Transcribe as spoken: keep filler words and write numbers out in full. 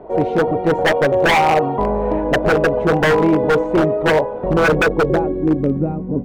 Sisho kutesa kwa zamu, napenda mchumba ulivyo simple, mwende kwa dark ni barako.